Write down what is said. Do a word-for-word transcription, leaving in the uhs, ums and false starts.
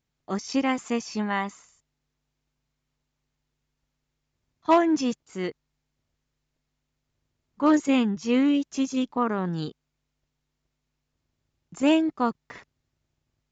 お知らせします。本日ごぜんじゅういちじ頃に全国